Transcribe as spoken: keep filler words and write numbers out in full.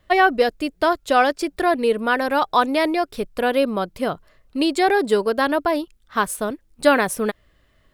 ଅଭିନୟ ବ୍ୟତୀତ ଚଳଚ୍ଚିତ୍ର ନିର୍ମାଣର ଅନ୍ୟାନ୍ୟ କ୍ଷେତ୍ରରେ ମଧ୍ୟ ନିଜର ଯୋଗଦାନ ପାଇଁ ହାସନ୍ ଜଣାଶୁଣା ।